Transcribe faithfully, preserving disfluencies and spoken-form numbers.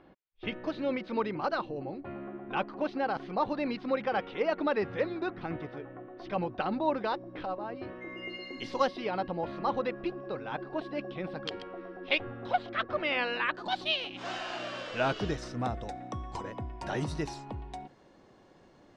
引っ越しの見積もりまだ訪問？楽越ならスマホで見積もりから契約まで全部完結。しかも段ボールがかわいい。忙しいあなたもスマホでピッと楽越で検索。引っ越し革命楽越し。楽でスマート、これ大事です。